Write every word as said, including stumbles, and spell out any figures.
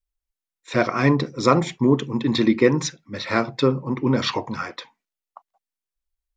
Vereint Sanftmut und Intelligenz mit Härte und Unerschrockenheit.